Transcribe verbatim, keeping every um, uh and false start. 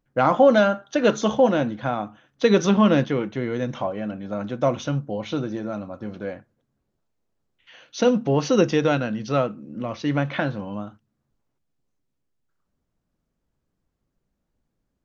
然后呢，这个之后呢，你看啊，这个之后呢就就有点讨厌了，你知道吗？就到了升博士的阶段了嘛，对不对？升博士的阶段呢，你知道老师一般看什么吗？